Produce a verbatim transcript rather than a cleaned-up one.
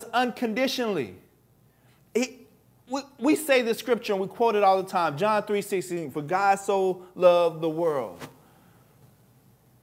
unconditionally. He, we, we say this scripture and we quote it all the time. John three sixteen, for God so loved the world.